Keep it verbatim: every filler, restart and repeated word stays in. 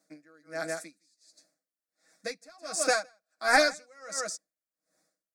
during that feast. They tell us that Ahasuerus